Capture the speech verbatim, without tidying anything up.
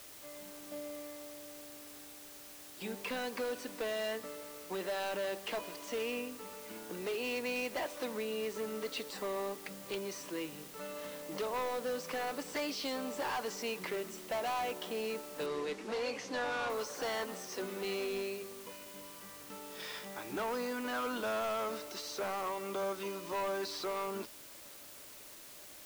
You can't go to bed without a cup of tea, and maybe that's the reason that you talk in your sleep. And all those conversations are the secrets that I keep, though it makes no sense to me. I know you never loved the sound of your voice on